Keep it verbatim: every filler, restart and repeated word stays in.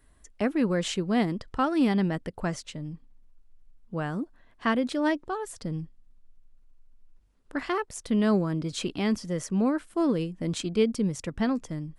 Everywhere she went, Pollyanna met the question, "Well, how did you like Boston?" Perhaps to no one did she answer this more fully than she did to Mister Pendleton.